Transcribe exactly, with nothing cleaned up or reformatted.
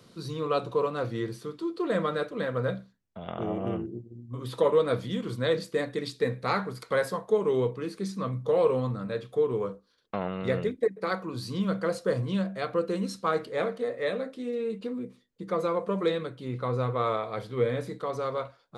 lá do coronavírus. Tu, tu, tu lembra, né? Tu lembra, né? O- Ah, o- o- os coronavírus, né? Eles têm aqueles tentáculos que parecem uma coroa, por isso que esse nome, corona, né? De coroa. E hum, aquele tentáculozinho, aquelas perninhas, é a proteína spike. Ela que, ela que, que, que causava problema, que causava as doenças, que causava